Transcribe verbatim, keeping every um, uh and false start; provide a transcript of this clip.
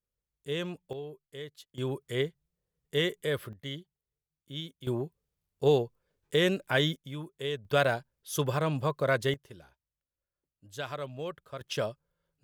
M O H U A, A F D, E U O N I U A ଦ୍ୱାରା ଶୁଭାରମ୍ଭ କରାଯାଇଥିଲା, ଯାହାର ମୋଟ ଖର୍ଚ୍ଚ